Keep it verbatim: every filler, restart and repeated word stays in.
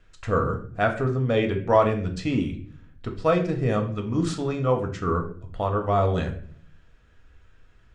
her, after the maid had brought in the tea, to play to him the Musoline overture upon her violin.